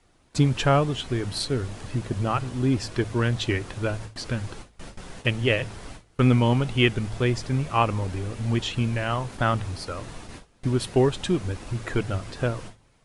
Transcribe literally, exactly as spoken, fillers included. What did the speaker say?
It seemed childishly absurd that he could not at least differentiate to that extent. And yet, from the moment he had been placed in the automobile in which he now found himself, he was forced to admit he could not tell.